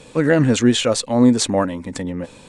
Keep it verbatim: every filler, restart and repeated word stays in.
telegram has reached us only this morning, continued